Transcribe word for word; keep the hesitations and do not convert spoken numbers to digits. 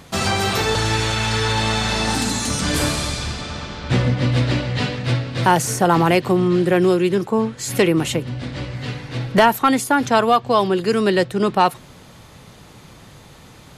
السلام علیکم درنو اوریدونکو، ستړي مشئ. د افغانستان چارواکو او ملګرو ملتونو په